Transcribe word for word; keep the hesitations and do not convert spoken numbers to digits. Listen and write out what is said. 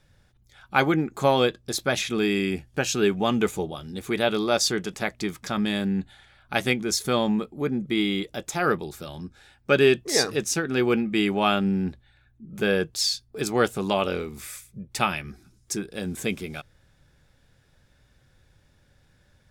I wouldn't call it especially, especially a wonderful one. If we'd had a lesser detective come in, I think this film wouldn't be a terrible film, but it yeah. it certainly wouldn't be one that is worth a lot of time to and thinking of.